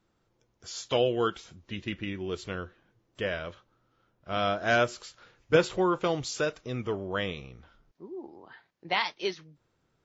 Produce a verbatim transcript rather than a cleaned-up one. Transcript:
stalwart D T P listener, Gav, uh, asks, best horror film set in the rain. Ooh, that is